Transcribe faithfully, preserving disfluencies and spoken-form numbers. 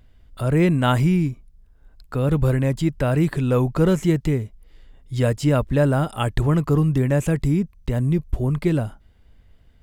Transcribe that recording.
अरे नाही! कर भरण्याची तारीख लवकरच येतेय याची आपल्याला आठवण करून देण्यासाठी त्यांनी फोन केला.